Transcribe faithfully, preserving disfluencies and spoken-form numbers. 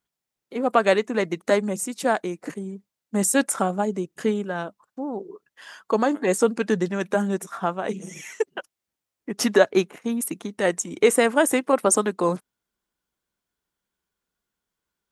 Il ne va pas garder tous les détails, mais si tu as écrit, mais ce travail d'écrit là, ouh, comment une personne peut te donner autant de travail? Que tu dois écrire ce qu'il t'a dit. Et c'est vrai, c'est une bonne façon de confier.